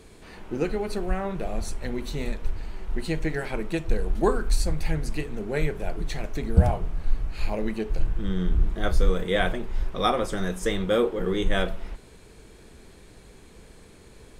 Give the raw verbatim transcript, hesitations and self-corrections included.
We look at what's around us and we can't we can't figure out how to get there. Work sometimes get in the way of that. We try to figure out how do we get there. Mm, absolutely. Yeah, I think a lot of us are in that same boat where we have